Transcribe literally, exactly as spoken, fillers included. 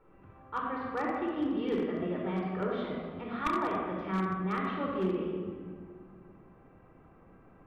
offers breathtaking views of the Atlantic Ocean and highlights the town's natural beauty.